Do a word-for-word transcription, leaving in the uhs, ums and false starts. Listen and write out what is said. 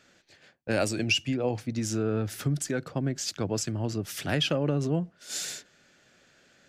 Äh, also im Spiel auch wie diese fünfziger-Comics, ich glaube aus dem Hause Fleischer oder so.